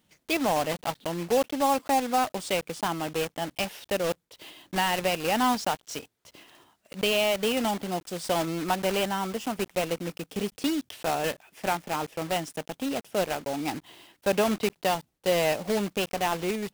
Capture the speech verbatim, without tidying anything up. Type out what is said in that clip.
det är valet att de går till val själva och söker samarbeten efteråt när väljarna har sagt sitt. Det, det är ju någonting också som Magdalena Andersson fick väldigt mycket kritik för, framförallt från Vänsterpartiet förra gången. För de tyckte att eh, hon pekade aldrig ut